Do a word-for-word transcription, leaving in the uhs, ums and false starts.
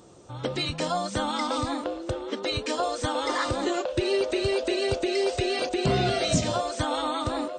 The beat goes on. The beat goes on. The beat, beat, beat, beat, beat, beat goes on.